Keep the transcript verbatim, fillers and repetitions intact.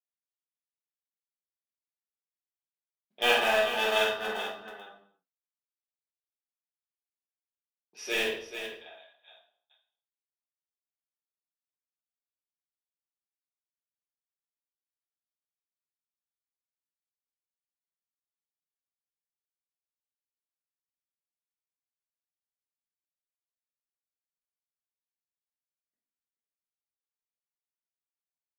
Ah-ah, ah-ah, ah-ah. Sì, sì, eh, eh.